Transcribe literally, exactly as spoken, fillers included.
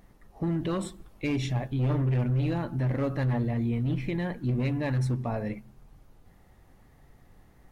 Juntos, ella y Hombre Hormiga derrotan al alienígena y vengan a su padre.